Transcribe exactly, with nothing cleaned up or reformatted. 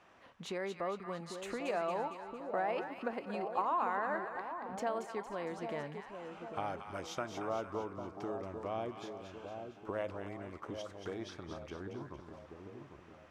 Jerry Bodwin's trio, right? But you are. Tell us your players again. Uh, my son Gerard Bodwin the third on vibes, Brad Moline on acoustic bass, and I'm Jerry Bodwin.